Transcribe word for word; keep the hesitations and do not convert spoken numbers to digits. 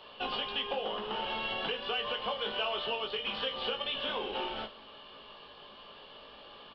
sixty-four. Mid-size Dakota's now as low as eighty-six seventy-two.